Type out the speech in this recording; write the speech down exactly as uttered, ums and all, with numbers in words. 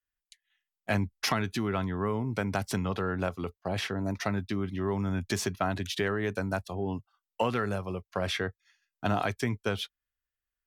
And trying to do it on your own, then that's another level of pressure. And then trying to do it on your own in a disadvantaged area, then that's a whole other level of pressure. And I think that